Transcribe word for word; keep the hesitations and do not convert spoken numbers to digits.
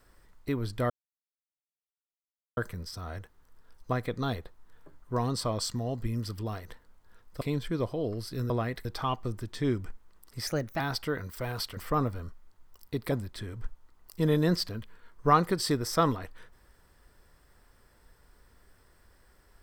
It was dark inside. Like at night, Ron saw small beams of light. They came through the holes in the light at the top of the tube. He slid faster and faster in front of him. It got the tube. In an instant, Ron could see the sunlight.